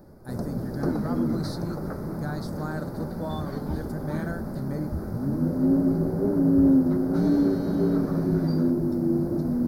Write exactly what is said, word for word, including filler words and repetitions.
I think you're going to probably see guys fly out of the football in a little different manner, and maybe